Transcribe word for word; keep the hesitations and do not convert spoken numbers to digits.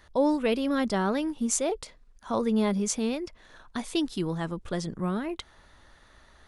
"All ready, my darling," he said, holding out his hand. "I think you will have a pleasant ride."